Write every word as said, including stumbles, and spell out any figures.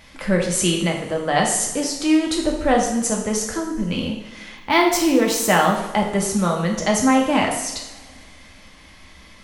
Courtesy, nevertheless, is due to the presence of this company, and to yourself at this moment as my guest.